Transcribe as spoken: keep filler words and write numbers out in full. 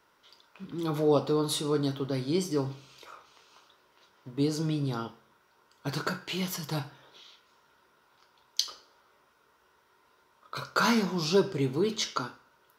Вот, и он сегодня туда ездил без меня. Это капец, это... Какая уже привычка